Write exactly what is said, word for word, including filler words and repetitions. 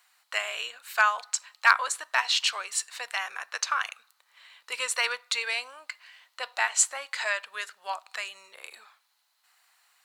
they felt that was the best choice for them at the time, because they were doing the best they could with what they knew.